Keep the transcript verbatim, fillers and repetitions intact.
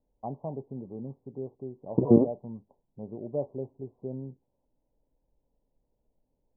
manchmal ein bisschen gewöhnungsbedürftig, auch wenn die halt so, mehr so oberflächlich sind.